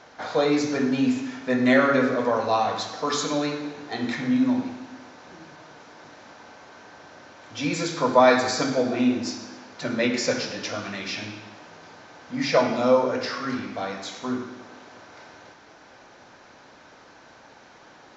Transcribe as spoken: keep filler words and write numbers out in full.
plays beneath the narrative of our lives, personally and communally. Jesus provides a simple means to make such a determination. You shall know a tree by its fruit.